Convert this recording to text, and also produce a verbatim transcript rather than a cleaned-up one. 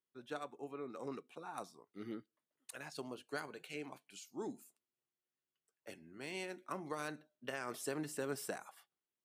the job over on the, on the plaza. Mm-hmm. And that's so much gravel that came off this roof. And man, I'm riding down seventy-seven South.